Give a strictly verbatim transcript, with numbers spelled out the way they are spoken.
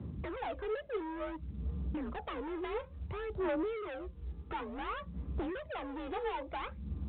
Tóm lại không mất nhiều người, đừng có tài như vác, thôi nhiều như vậy. Còn nó, chẳng biết làm gì với hồn cả.